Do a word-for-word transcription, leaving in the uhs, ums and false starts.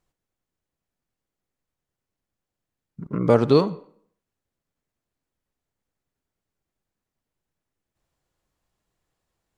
برضو.